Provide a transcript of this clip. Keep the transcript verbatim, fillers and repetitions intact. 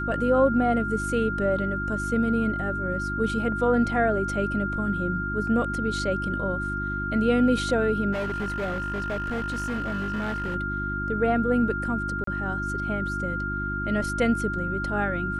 But the old man of the sea burden of parsimony and avarice, which he had voluntarily taken upon him, was not to be shaken off, and the only show he made of his wealth was by purchasing on his knighthood the rambling but comfortable house at Hampstead, and ostensibly retiring